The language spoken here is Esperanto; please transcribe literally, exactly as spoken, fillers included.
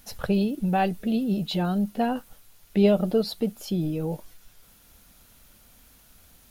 Pri malpliiĝanta birdospecio.